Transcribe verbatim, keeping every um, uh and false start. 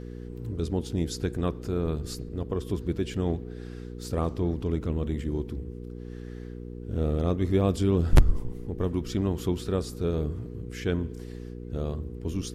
bezmocný vztek nad naprosto zbytečnou ztrátou tolika mladých životů. Rád bych vyjádřil opravdu přímou soustrast všem pozůstalým